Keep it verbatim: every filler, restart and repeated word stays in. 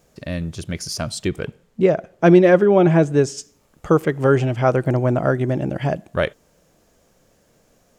and just makes it sound stupid. Yeah. I mean, everyone has this perfect version of how they're going to win the argument in their head. Right.